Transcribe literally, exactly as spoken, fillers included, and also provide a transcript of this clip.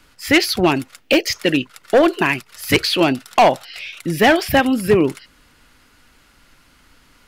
six one eight three zero nine six one or zero seven zero